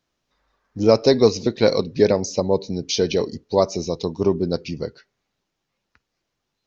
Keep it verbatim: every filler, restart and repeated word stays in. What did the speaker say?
"Dlatego zwykle odbieram samotny przedział i płacę za to gruby napiwek."